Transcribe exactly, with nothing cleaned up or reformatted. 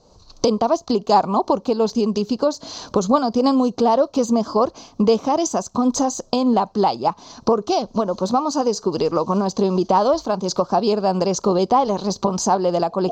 Tentaba explicar, ¿no?, por qué los científicos, pues bueno, tienen muy claro que es mejor dejar esas conchas en la playa. ¿Por qué? Bueno, pues vamos a descubrirlo con nuestro invitado, es Francisco Javier de Andrés Coveta, él es responsable de la colección